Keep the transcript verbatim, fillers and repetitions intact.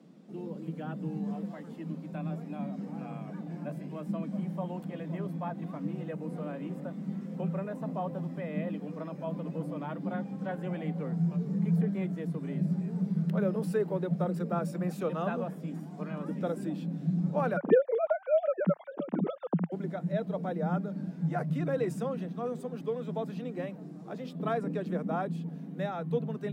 Ligado ao partido que está na, na, na situação aqui, falou que ele é Deus, Pátria e Família, bolsonarista, comprando essa pauta do P L, comprando a pauta do Bolsonaro para trazer o eleitor. O que, que o senhor tem a dizer sobre isso? Olha, eu não sei qual deputado que você está se mencionando. Deputado Assis. Assis. Deputado Assis. Olha, a pública é atrapalhada e aqui na eleição, gente, nós não somos donos do voto de ninguém. A gente traz aqui as verdades, né? Todo mundo tem